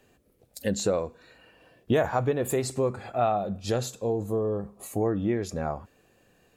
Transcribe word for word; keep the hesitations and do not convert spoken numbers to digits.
And so, yeah, I've been at Facebook uh, just over four years now.